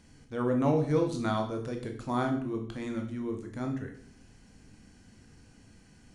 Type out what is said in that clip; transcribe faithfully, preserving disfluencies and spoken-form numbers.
There were no hills now that they could climb to obtain a view of the country.